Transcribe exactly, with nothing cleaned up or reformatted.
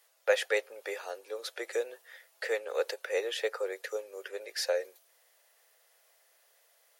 Bei spätem Behandlungsbeginn können orthopädische Korrekturen notwendig sein.